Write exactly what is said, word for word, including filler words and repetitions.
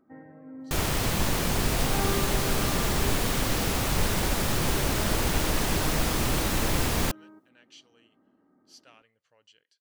and actually starting the project.